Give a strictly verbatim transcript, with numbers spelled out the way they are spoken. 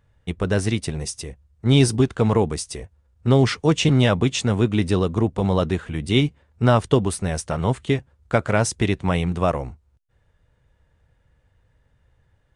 и подозрительности, ни избытком робости, но уж очень необычно выглядела группа молодых людей на автобусной остановке как раз перед моим двором.